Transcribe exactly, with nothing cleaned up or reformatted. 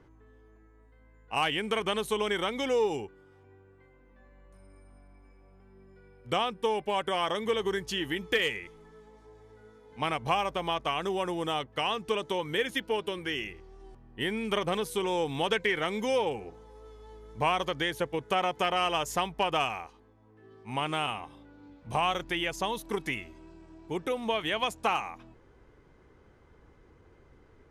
ఆ ఇంద్రధనుస్సులోని రంగులు, దాంతో పాటు ఆ రంగుల గురించి వింటే మన భారతమాత అణువణువున కాంతులతో మెరిసిపోతుంది. ఇంద్రధనుస్సులో మొదటి రంగు భారతదేశపు తరతరాల సంపద, మన భారతీయ సంస్కృతి, కుటుంబ వ్యవస్థ.